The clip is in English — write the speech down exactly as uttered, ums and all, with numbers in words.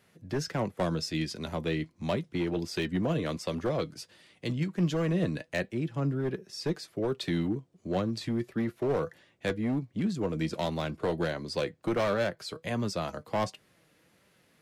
discount pharmacies and how they might be able to save you money on some drugs. And you can join in at eight hundred, six four two, one two three four. Have you used one of these online programs like GoodRx or Amazon or Cost?